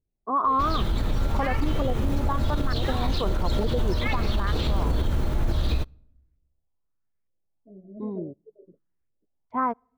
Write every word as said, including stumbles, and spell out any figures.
อ๋ออ๋อคนละที่คนละที่บ้านต้นไม้ตรงนั้นสวนเขาพลูจะอยู่ที่บางพลัดก่อนอืมใช่